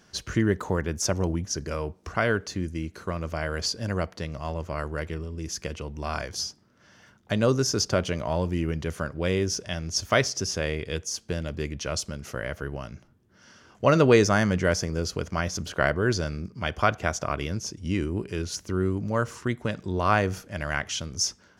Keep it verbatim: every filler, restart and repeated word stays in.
was pre-recorded several weeks ago prior to the coronavirus interrupting all of our regularly scheduled lives. I know this is touching all of you in different ways, and suffice to say, it's been a big adjustment for everyone. One of the ways I am addressing this with my subscribers and my podcast audience, you, is through more frequent live interactions